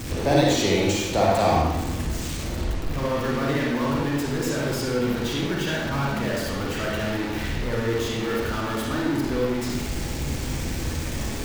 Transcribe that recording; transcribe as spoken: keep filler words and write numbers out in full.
pen exchange dot com. Hello, everybody, and welcome into this episode of the Chamber Chat Podcast from the Tri-County Area Chamber of Commerce. My name is Bill Easy.